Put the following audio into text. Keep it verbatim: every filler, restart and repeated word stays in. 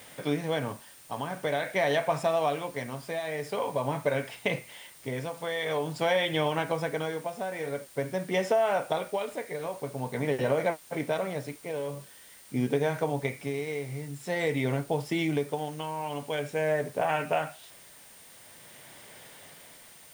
tú dices, bueno, vamos a esperar que haya pasado algo que no sea eso, vamos a esperar que, que eso fue un sueño, una cosa que no debió pasar y de repente empieza tal cual se quedó, pues como que mire, ya lo decapitaron y así quedó. Y tú te quedas como que, ¿qué? ¿Es en serio? No es posible, ¿cómo no? No puede ser, tal, tal.